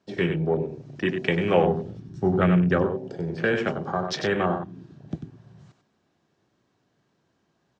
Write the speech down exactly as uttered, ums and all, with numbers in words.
屯門蝶景路附近有停車場泊車嗎